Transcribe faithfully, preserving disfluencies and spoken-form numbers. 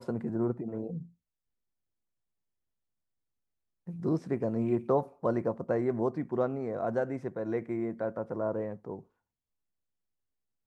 Option की जरूरत ही नहीं है। दूसरी का नहीं, ये टॉप वाली का पता है, ये बहुत ही पुरानी है, आजादी से पहले के ये टाटा चला रहे हैं तो।